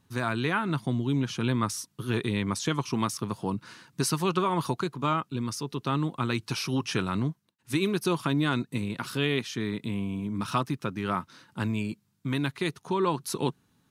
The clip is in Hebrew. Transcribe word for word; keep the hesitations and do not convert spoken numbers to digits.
ועליה אנחנו אמורים לשלם מס, מס שבח שהוא מס רווח הון. בסופו של דבר המחוקק בא למסות אותנו על ההתעשרות שלנו, ואם לצורך העניין, אחרי שמכרתי את הדירה, אני מנקה את כל ההוצאות